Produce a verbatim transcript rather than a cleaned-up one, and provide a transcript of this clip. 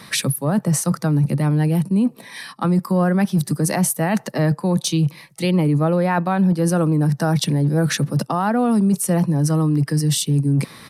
volt, ezt szoktam neked emlegetni, amikor meghívtuk az Esztert coachi tréneri valójában, hogy az alumninak tartson egy workshopot arról, hogy mit szeretne az alumni közösségünk.